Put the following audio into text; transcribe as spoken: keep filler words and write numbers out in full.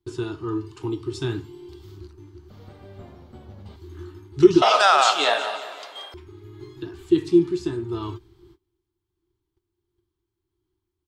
or twenty percent. That fifteen percent though.